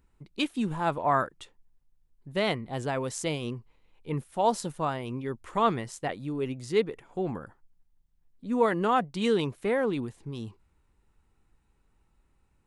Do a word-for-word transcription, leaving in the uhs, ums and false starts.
If you have art, then, as I was saying, in falsifying your promise that you would exhibit Homer, you are not dealing fairly with me.